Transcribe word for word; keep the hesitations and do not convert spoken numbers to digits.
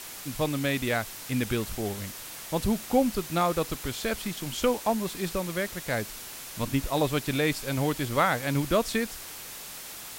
van de media in de beeldvorming. Want hoe komt het nou dat de perceptie soms zo anders is dan de werkelijkheid? Want niet alles wat je leest en hoort is waar. En hoe dat zit,